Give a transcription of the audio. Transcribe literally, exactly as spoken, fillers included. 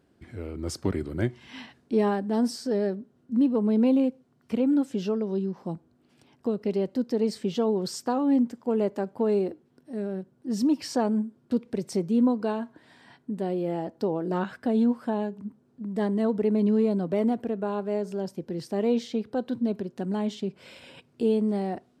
na sporedu, ne? Ja, danes mi bomo imeli kremno fižolovo juho, ker je tudi res fižol ostal in takole takoj eh, zmiksan, tudi precedimo ga, da je to lahka juha, da ne obremenjuje nobene prebave, zlasti pri starejših, pa tudi ne pri tam mlajših. In